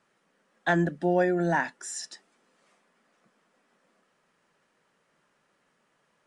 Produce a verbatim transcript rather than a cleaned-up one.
And the boy relaxed.